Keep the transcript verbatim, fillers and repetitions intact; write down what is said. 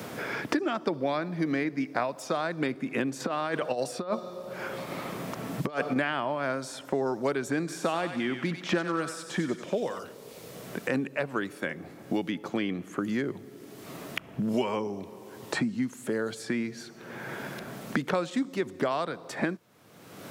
Did not the one who made the outside make the inside also? But now, as for what is inside you, be generous to the poor, and everything will be clean for you. Woe to you, Pharisees, because you give God a tenth